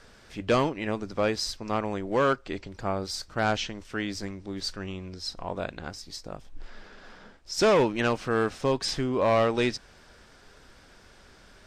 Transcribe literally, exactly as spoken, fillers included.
If you don't, you know, the device will not only work, it can cause crashing, freezing, blue screens, all that nasty stuff. So, you know, for folks who are lazy